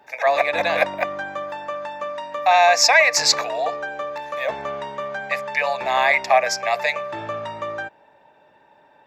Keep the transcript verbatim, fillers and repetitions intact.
Can probably get it done. uh, science is cool. Yep. If Bill Nye taught us nothing.